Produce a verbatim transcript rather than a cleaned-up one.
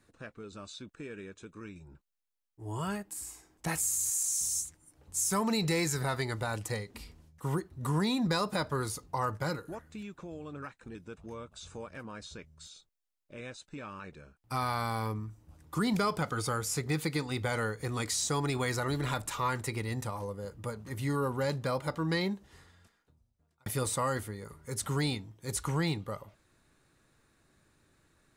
peppers are superior to green. What? That's so many days of having a bad take. Gr green bell peppers are better. What do you call an arachnid that works for M I six? A S P I D A. Um, green bell peppers are significantly better in like so many ways. I don't even have time to get into all of it. But if you're a red bell pepper main, I feel sorry for you. It's green. It's green, bro.